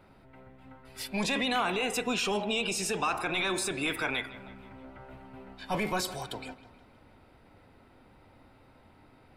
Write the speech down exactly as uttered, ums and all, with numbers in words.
मुझे भी ना आलिया ऐसे कोई शौक नहीं है किसी से बात करने का, उससे बिहेव करने का। अभी बस बहुत हो गया।